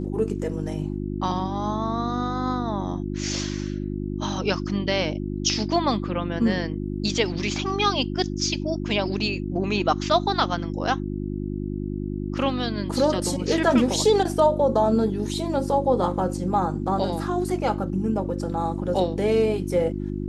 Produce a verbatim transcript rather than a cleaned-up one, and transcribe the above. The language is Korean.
모르기 때문에. 아. 아 야 근데 죽음은 음. 그러면은 이제 우리 생명이 끝이고 그냥 우리 몸이 막 썩어 나가는 거야? 그러면은 진짜 그렇지. 너무 일단 슬플 것 같아. 육신은 썩어, 나는 육신은 썩어 나가지만 나는 어. 사후세계 아까 믿는다고 했잖아. 그래서 어. 내 이제